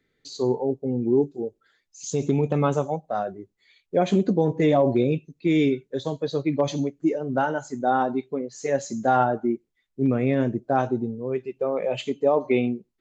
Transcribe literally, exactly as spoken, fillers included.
ou com um grupo, se sente muito mais à vontade. Eu acho muito bom ter alguém, porque eu sou uma pessoa que gosta muito de andar na cidade, conhecer a cidade, de manhã, de tarde, de noite. Então, eu acho que ter alguém